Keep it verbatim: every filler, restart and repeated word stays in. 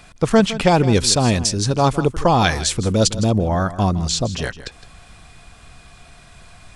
The French Academy of Sciences had offered a prize for the best memoir on the subject.